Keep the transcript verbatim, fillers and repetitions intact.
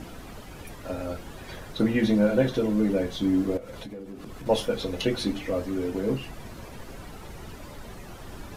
Uh, so we're using an external relay to uh, together with MOSFETs on the big C to drive the rear wheels.